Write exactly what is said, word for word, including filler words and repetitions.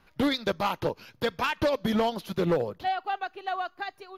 doing the battle. The battle belongs to the Lord.